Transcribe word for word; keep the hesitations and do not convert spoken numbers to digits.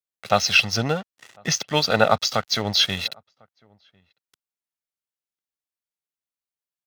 klassischen Sinne ist bloß eine Abstraktionsschicht.